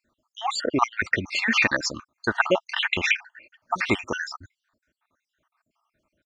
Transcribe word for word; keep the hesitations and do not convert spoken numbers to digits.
associated with Confucianism, developed tradition of Hebraism.